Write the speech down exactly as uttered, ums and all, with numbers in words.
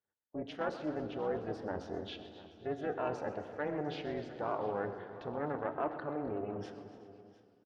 We trust you've enjoyed this message. Visit us at the frame ministries dot org to learn of our upcoming meetings